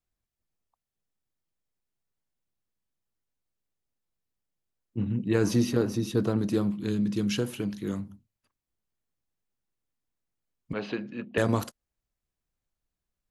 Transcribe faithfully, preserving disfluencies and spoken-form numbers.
Mhm. Ja, sie ist ja, sie ist ja dann mit ihrem, äh, mit ihrem Chef fremdgegangen. Weißt du, der macht,